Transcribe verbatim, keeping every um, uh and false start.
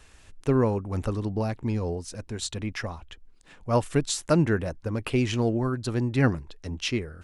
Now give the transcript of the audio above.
the road went the little black mules at their steady trot, while Fritz thundered at them occasional words of endearment and cheer.